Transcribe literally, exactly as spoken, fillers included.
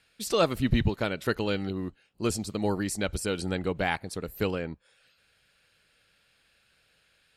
We still have a few people kind of trickle in who listen to the more recent episodes and then go back and sort of fill in.